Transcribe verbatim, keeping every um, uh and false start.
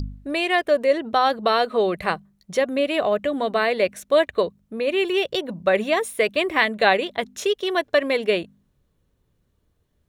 मेरा तो दिल बाग-बाग हो उठा जब मेरे ऑटोमोबाइल एक्सपर्ट को मेरे लिए एक बढ़िया सेकंड हैंड गाड़ी अच्छी कीमत पर मिल गई।